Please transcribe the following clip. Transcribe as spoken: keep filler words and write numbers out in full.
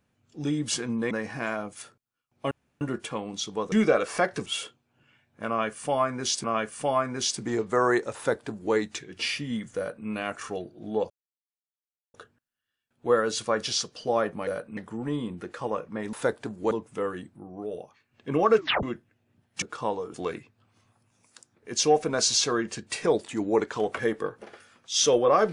leaves in nature, they have undertones of other. Do that effective, and I find this. And I find this to be a very effective way to achieve that natural look. Whereas if I just applied my that in green, the color may effective way look very raw. In order to do colorfully, it's often necessary to tilt your watercolor paper. So what I've